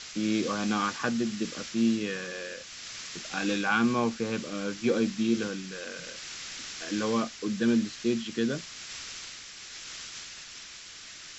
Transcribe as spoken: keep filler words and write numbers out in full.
في هنا هنحدد يبقى في يبقى للعامة، وفي هيبقى في اي بي اللي هو قدام الستيج كده.